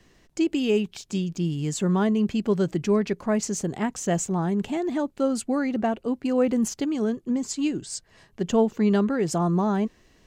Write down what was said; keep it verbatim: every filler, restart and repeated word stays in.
D B H D D is reminding people that the Georgia Crisis and Access Line can help those worried about opioid and stimulant misuse. The toll-free number is online